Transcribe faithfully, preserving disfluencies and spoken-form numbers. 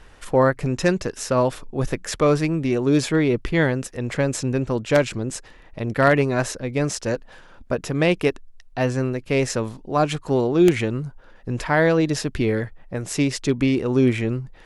For content itself with exposing the illusory appearance in transcendental judgments and guarding us against it, but to make it, as in the case of logical illusion, entirely disappear and cease to be illusion,